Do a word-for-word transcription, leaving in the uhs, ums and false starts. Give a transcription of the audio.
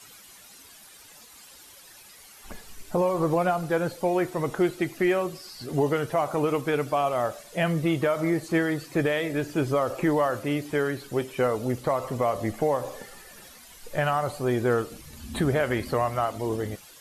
Hello everyone, I'm Dennis Foley from Acoustic Fields. We're going to talk a little bit about our M D W series today. This is our Q R D series, which uh, we've talked about before. And honestly, they're too heavy, so I'm not moving it.